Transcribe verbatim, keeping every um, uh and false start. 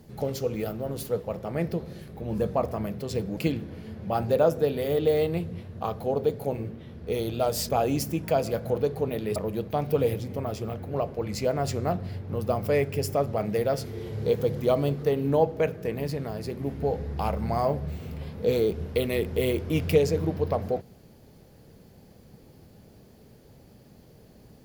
consolidando a nuestro departamento como un departamento seguro. Banderas del E L N acorde con eh, las estadísticas y acorde con el desarrollo tanto del Ejército Nacional como la Policía Nacional nos dan fe de que estas banderas efectivamente no pertenecen a ese grupo armado eh, en el, eh, y que ese grupo tampoco